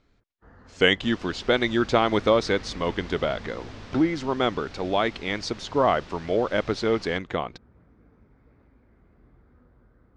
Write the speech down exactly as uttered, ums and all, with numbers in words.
Thank you for spending your time with us at Smokin' Tobacco. Please remember to like and subscribe for more episodes and content.